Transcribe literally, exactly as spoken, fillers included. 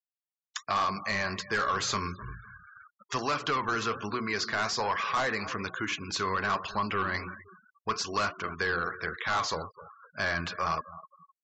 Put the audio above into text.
Um, and there are some, the leftovers of the Lumious castle are hiding from the Kushans, who are now plundering what's left of their, their castle. And uh,